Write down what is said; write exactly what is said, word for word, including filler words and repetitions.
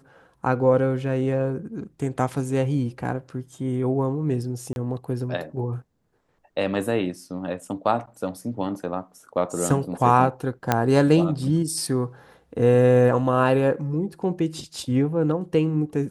Agora eu já ia tentar fazer R I, cara, porque eu amo mesmo, assim, é uma coisa muito É, boa. é, mas é isso. É, são quatro, são cinco anos, sei lá, quatro São anos, não sei quanto. quatro, cara. E além Quatro. disso, é uma área muito competitiva, não tem muita